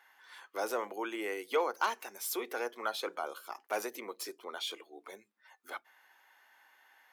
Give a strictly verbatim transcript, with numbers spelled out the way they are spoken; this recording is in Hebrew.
ואז הם אמרו לי, יו, אה, אתה נשוי, תראה תמונה של בעלך. ואז הייתי מוציא תמונה של רובן, וה...